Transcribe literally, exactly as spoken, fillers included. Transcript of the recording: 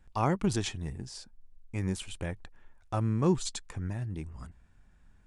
Our position is, in this respect, a most commanding one.